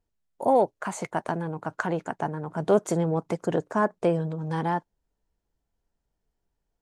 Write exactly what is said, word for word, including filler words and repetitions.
を貸し方なのか借り方なのかどっちに持ってくるかっていうのを習っ